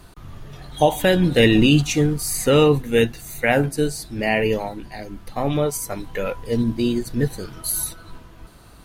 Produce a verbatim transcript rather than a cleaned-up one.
Often the Legion served with Francis Marion and Thomas Sumter in these missions.